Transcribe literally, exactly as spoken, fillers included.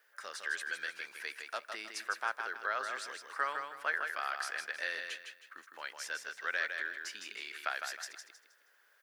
Clusters mimicking fake updates for popular browsers like Chrome, Firefox, and Edge. Proofpoint said the threat actor T A five sixty.